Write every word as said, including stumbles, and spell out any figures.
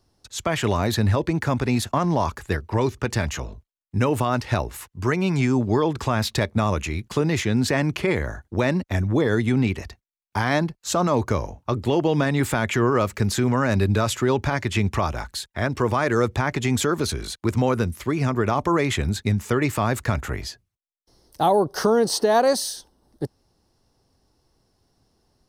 specialize in helping companies unlock their growth potential. Novant Health, bringing you world-class technology, clinicians, and care when and where you need it. And Sunoco, a global manufacturer of consumer and industrial packaging products and provider of packaging services with more than three hundred operations in thirty-five countries. Our current status?